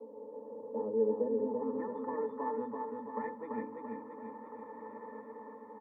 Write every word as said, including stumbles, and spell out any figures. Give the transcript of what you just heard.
News correspondent Frank McGee.